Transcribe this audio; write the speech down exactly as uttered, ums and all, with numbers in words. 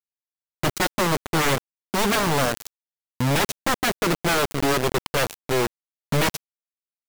protecting the poor even less, much quicker for the power to be able to press through, much